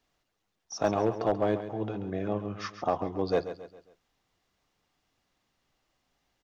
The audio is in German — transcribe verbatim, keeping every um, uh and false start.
Seine Hauptarbeit wurde in mehrere Sprachen übersetzt.